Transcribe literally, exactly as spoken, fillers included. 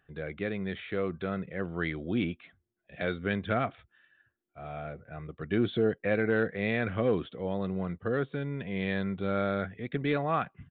And uh, getting this show done every week has been tough. Uh, I'm the producer, editor, and host all in one person, and uh, it can be a lot.